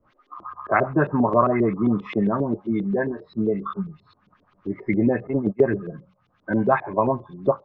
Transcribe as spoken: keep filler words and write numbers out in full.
تعدى تمغرا-agi n ccna i t-yellan ass-nni n lexmis deg tegnatin igerrzen anda ḥeḍren ddeqs